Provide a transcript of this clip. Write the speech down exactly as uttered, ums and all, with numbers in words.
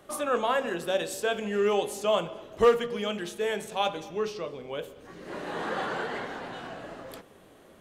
Constant reminders that his seven-year-old son perfectly understands topics we're struggling with.